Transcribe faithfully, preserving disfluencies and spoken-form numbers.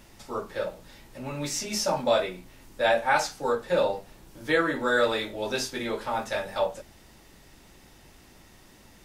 for a pill. And when we see somebody that asks for a pill, very rarely will this video content help them.